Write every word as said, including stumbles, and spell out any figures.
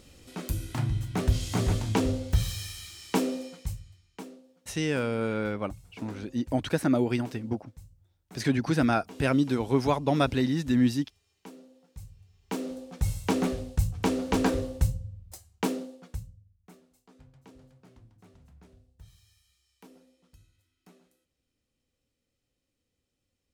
C'est euh, voilà. En tout cas, ça m'a orienté beaucoup. Parce que du coup, ça m'a permis de revoir dans ma playlist des musiques.